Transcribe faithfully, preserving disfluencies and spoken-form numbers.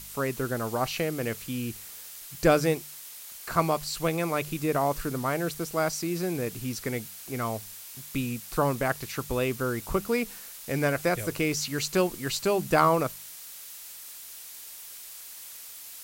afraid they're going to rush him. And if he doesn't come up swinging like he did all through the minors this last season, that he's going to, you know, be thrown back to triple A very quickly. And then if that's yep. the case, you're still, you're still down a